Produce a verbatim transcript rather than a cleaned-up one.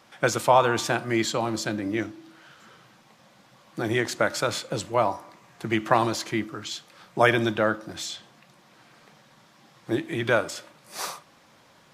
As the Father has sent me, so I'm sending you. And he expects us as well to be promise keepers, light in the darkness. He does.